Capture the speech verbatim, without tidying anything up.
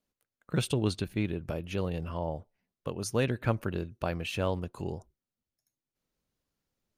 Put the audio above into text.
Crystal was defeated by Jillian Hall, but was later comforted by Michelle McCool.